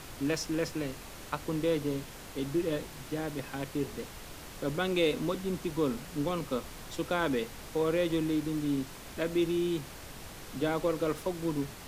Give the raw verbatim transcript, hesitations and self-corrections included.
les lesle hakkundeje e duɗe jaabi hatirde to bange moƴƴintigol gonka sukaɓe hoorejo leydi ndi ɗaɓiri jagorgal faggudu